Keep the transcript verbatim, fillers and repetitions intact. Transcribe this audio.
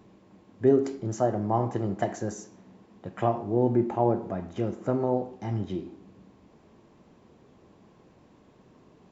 built inside a mountain in Texas, the cloud will be powered by geothermal energy